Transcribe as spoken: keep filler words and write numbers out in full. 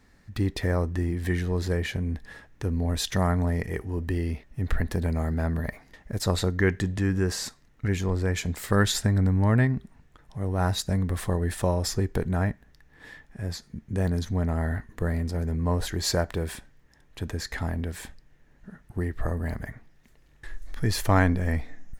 detailed the visualization, the more strongly it will be imprinted in our memory. It's also good to do this visualization first thing in the morning or last thing before we fall asleep at night, as then is when our brains are the most receptive to this kind of reprogramming. Please find a